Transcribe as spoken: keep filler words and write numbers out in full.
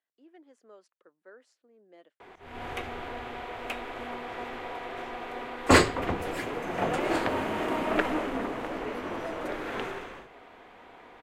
even his most perversely metaphysical.